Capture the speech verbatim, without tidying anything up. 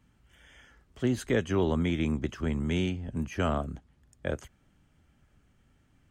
Please schedule a meeting between me and John at